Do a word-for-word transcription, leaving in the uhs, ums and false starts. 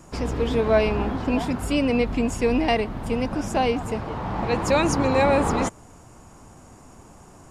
Ще споживаємо, тому що ціни, ми пенсіонери, ціни кусаються. Раціон змінили, звісно.